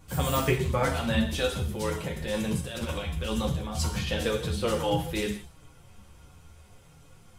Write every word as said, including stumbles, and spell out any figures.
coming up beating back, and then just before it kicked in, instead of it like building up to a massive crescendo, it just sort of all faded